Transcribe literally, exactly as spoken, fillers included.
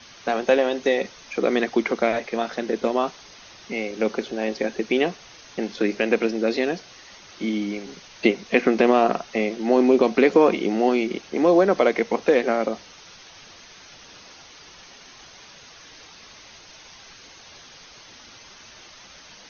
Lamentablemente, yo también escucho cada vez que más gente toma eh, lo que es una benzodiazepina en sus diferentes presentaciones. Y sí, es un tema eh, muy, muy complejo y muy, y muy bueno para que postees, la verdad.